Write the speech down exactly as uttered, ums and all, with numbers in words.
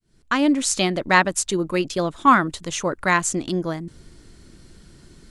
I understand that rabbits do a great deal of harm to the short grass in England.